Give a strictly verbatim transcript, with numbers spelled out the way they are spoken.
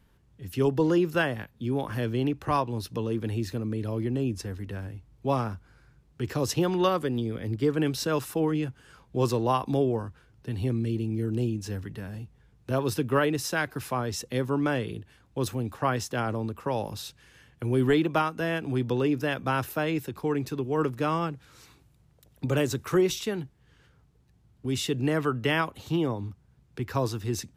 If you'll believe that, you won't have any problems believing He's going to meet all your needs every day. Why? Because Him loving you and giving Himself for you was a lot more than Him meeting your needs every day. That was the greatest sacrifice ever made, was when Christ died on the cross. And we read about that and we believe that by faith according to the Word of God. But as a Christian, we should never doubt Him because of His